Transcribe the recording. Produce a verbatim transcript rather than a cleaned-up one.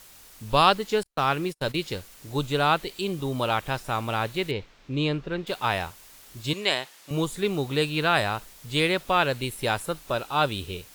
बाद इच सतारमीं सदी च गुजरात हिंदू मराठा सामराज्य दे नियंत्रण च आया, जि'न्नै मुस्लिम मुगलें गी र्हाया जेह्‌ड़े भारत दी सियासत पर हावी हे।